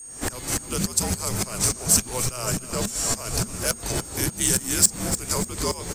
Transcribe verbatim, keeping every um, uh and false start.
เราช่องทางผ่านระบบสิบออนไลน์นะครับผ่านทางแอปของ เอ พี ไอ เอส นะครับแล้วก็